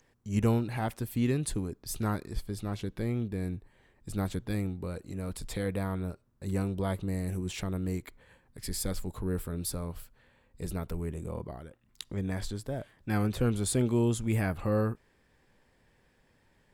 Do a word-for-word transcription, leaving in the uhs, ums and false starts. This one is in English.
you don't have to feed into it. It's not, if it's not your thing, then it's not your thing. But, you know, to tear down a, a young black man who was trying to make a successful career for himself is not the way to go about it. And that's just that. Now, in terms of singles, we have Her.